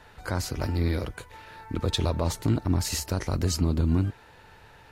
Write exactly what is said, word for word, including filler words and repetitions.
casă la New York, după ce la Boston am asistat la deznodământ